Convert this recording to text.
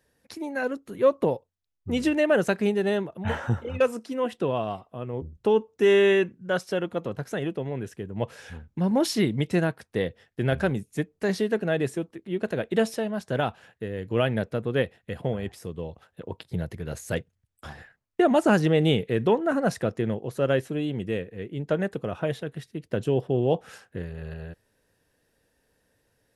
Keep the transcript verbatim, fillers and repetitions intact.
気になるとよと、にじゅうねんまえの作品でね、ま、も映画好きの人は、あの、うん。通ってらっしゃる方はたくさんいると思うんですけれども、はい。ま、もし見てなくて、で、中うん。身絶対知りたくないですよっていう方がいらっしゃいましたら、え、ご覧になった後で、え、本はい。エピソードをお聞きになってください。はい。ではまず初めに、え、どんな話かっていうのをおさらいする意味で、え、インターネットから拝借してきた情報を、ええ